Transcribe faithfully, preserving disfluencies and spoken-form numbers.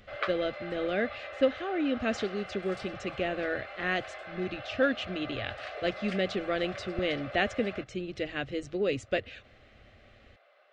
Philip Miller. So how are you and Pastor Lutzer working together at Moody Church Media? Like you mentioned, Running to Win, that's going to continue to have his voice. But